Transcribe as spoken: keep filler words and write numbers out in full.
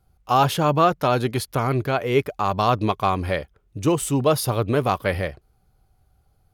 آشابہ Tajikistan کا ایک آباد مقام ہے جو صوبہ سغد میں واقع ہے۔